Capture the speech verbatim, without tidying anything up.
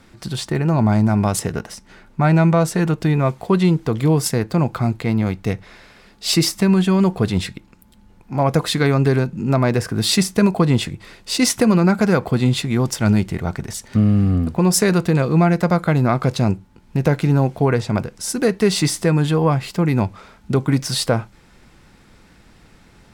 としているのがマイナンバー制度です。マイナンバー制度というのは個人と行政との関係においてシステム上の個人主義、まあ、私が呼んでいる名前ですけどシステム個人主義、システムの中では個人主義を貫いているわけです。うん、この制度というのは生まれたばかりの赤ちゃん、寝たきりの高齢者まで全てシステム上は一人の独立した